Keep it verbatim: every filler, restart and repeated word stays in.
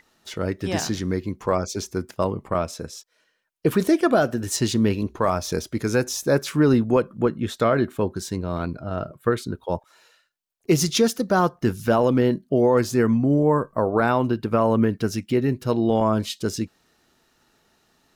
right? The yeah. decision-making process, the development process. If we think about the decision-making process, because that's that's really what, what you started focusing on uh, first, Nicole, is it just about development, or is there more around the development? Does it get into launch? Does it